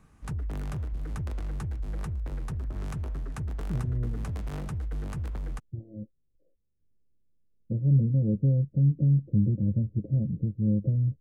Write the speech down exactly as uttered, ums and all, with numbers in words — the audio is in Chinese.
嗯嗯，然后呢，那我就刚刚准备打算去看，就是刚